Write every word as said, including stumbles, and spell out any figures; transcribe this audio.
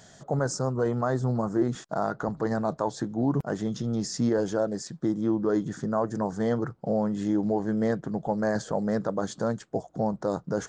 Começando aí mais uma vez a campanha Natal Seguro. A gente inicia já nesse período aí de final de novembro, onde o movimento no comércio aumenta bastante por conta das